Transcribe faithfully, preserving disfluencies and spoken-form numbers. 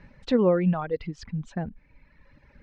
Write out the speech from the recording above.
Mister Lorry nodded his consent.